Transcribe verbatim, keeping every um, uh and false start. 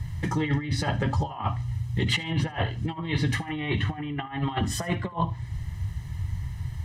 quickly reset the clock. It changed that. Normally it's a twenty-eight, twenty-nine month cycle.